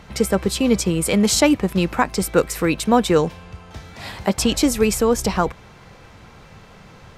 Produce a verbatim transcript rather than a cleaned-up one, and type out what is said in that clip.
practice opportunities in the shape of new practice books for each module, a teacher's resource to help